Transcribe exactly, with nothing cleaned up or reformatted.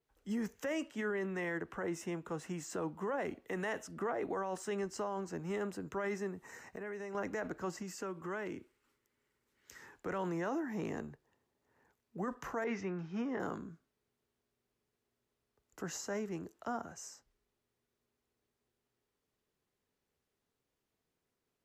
You think you're in there to praise him because he's so great. And that's great. We're all singing songs and hymns and praising and everything like that because he's so great. But on the other hand, we're praising him for saving us.